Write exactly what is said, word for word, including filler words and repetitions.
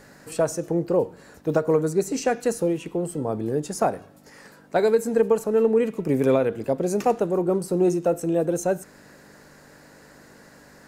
șase punct ro. Tot acolo veți găsi și accesorii și consumabile necesare. Dacă aveți întrebări sau nelămuriri cu privire la replica prezentată, vă rugăm să nu ezitați să ne le adresați.